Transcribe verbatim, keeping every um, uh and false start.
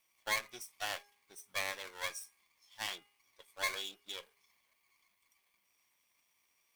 For this act, his daughter was hanged the following year.